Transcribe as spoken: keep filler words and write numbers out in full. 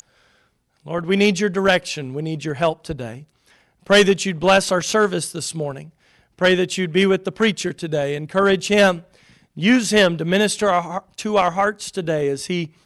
Lord, we need your direction. We need your help today. Pray that you'd bless our service this morning. Pray that you'd be with the preacher today. Encourage him. Use him to minister our, to our hearts today as he